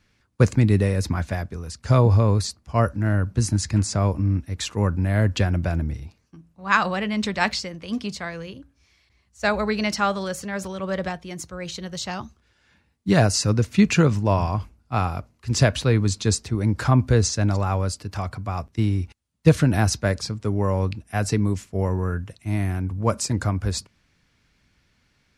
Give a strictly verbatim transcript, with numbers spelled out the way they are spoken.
With me today is my fabulous co-host, partner, business consultant extraordinaire, Jenna Ben-Ami. Wow, what an introduction. Thank you, Charlie. So are we going to tell the listeners a little bit about the inspiration of the show? Yeah, so the future of law uh, conceptually was just to encompass and allow us to talk about the different aspects of the world as they move forward and what's encompassed.